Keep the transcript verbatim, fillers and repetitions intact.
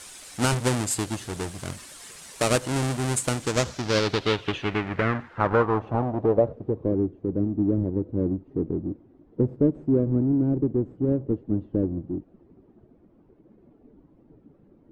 محو موسیقی شده بودم. فقط اینو میدونستم که وقتی وارد قفل شده بودم هوا روشن بود و وقتی که خارج شدم دیگه هوا تاریک شده بود. استاد سیاهانی مرد بسیار خوشمشربی بود.